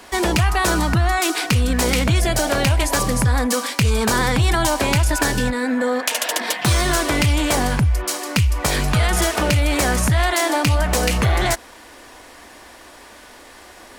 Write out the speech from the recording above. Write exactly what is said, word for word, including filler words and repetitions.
En the background of my brain, y me dice todo lo que estás pensando. Me imagino lo que estás maquinando. ¿Quién lo diría? ¿Quién se podría hacer el amor por teléfono?